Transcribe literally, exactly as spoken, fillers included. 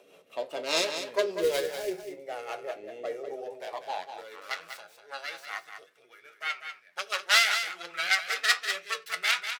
เขาคณะก็เหนื่อยให้ทีมงานเนี่ยไปรวมแต่เขาบอกเลยทั้งสองร้อยสามสิบหกหน่วยเลือกตั้งปรากฏว่ารวมแล้วไม่นับรวมเป็นคณะ